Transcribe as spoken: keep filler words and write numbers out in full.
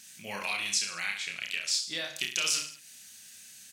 more audience interaction, I guess. Yeah. It doesn't